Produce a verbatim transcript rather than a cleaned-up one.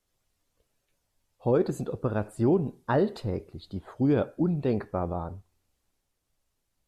Heute sind Operationen alltäglich, die früher undenkbar waren.